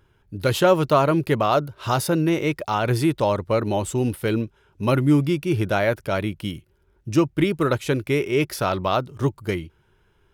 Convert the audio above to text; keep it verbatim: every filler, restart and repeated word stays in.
دشاوتارم کے بعد، ہاسن نے ایک عارضی طور پر موسوم فلم مرمَیُگی کی ہدایت کاری کی جو پری پروڈکشن کے ایک سال بعد رک گئی۔